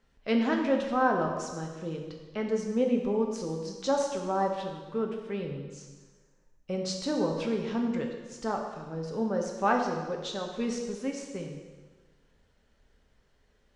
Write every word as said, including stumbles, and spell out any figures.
An hundred firelocks, my friend, and as many broadswords just arrived from good friends, and two or three hundred stout fellows almost fighting which shall first possess them.